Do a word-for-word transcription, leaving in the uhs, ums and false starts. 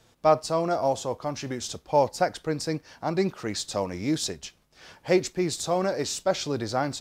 Bad toner also contributes to poor text printing and increased toner usage. H P's toner is specially designed